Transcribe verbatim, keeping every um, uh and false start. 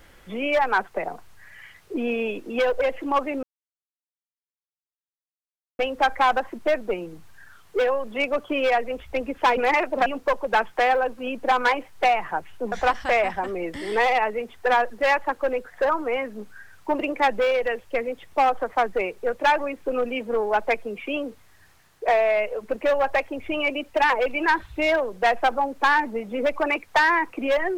dia, Marcela. E, e esse movimento acaba se perdendo. Eu digo que a gente tem que sair, né, para ir um pouco das telas e ir para mais terras, para a terra mesmo, né? A gente trazer essa conexão mesmo com brincadeiras que a gente possa fazer. Eu trago isso no livro Até que Enfim, é, porque o Até que Enfim, ele, tra- ele nasceu dessa vontade de reconectar a criança